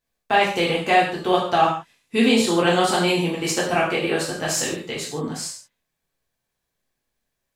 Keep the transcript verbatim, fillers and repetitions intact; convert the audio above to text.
Päihteiden käyttö tuottaa hyvin suuren osan inhimillistä tragedioista tässä yhteiskunnassa.